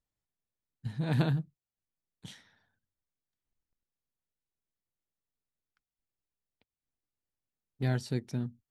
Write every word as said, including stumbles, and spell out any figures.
Gerçekten.